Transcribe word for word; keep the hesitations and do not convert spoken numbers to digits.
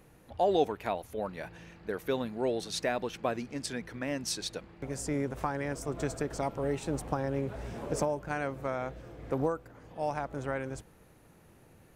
All over California, they're filling roles established by the Incident Command System. You can see the finance, logistics, operations, planning. It's all kind of uh, the work all happens right in this.